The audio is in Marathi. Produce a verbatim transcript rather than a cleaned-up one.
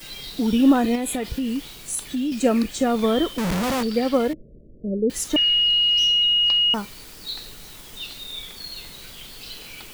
उडी मारण्यासाठी स्की जंपच्या वर उभा राहिल्यावर ॲलेक्सच्या